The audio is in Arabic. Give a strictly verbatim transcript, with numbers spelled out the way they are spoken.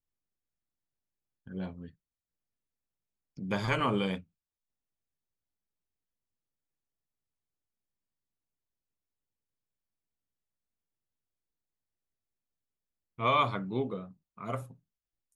يا لهوي. دهان ولا ايه؟ اه، حجوجة عارفه.